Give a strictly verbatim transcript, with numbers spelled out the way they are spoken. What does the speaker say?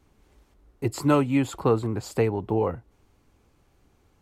It's no use closing the stable door.